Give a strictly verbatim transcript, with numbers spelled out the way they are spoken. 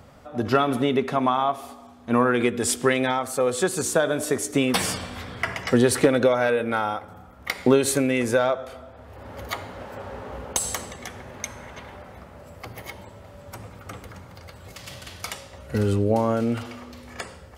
The drums need to come off in order to get the spring off. So it's just a seven sixteenths. We're just gonna go ahead and uh, loosen these up. There's one,